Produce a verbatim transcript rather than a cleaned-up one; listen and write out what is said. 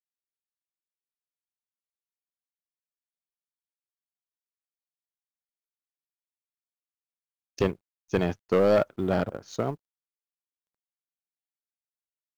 Tien- Tienes toda la razón.